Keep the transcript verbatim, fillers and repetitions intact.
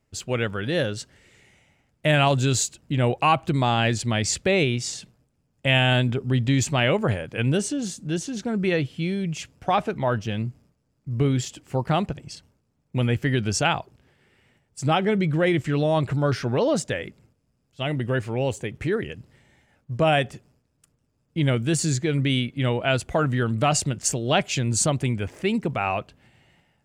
whatever it is, and I'll just, you know, optimize my space and reduce my overhead. And this is this is going to be a huge profit margin boost for companies when they figure this out. It's not going to be great if you're long commercial real estate. It's not going to be great for real estate, period. But, you know, this is going to be, you know, as part of your investment selection, something to think about.